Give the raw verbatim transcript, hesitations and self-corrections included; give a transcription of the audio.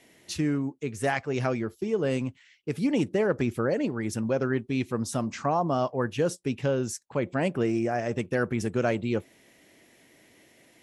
to exactly how you're feeling. If you need therapy for any reason, whether it be from some trauma or just because, quite frankly, I, I think therapy is a good idea